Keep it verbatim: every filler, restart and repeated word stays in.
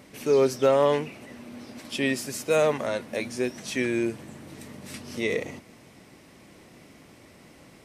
Flows down through the system and exit through here.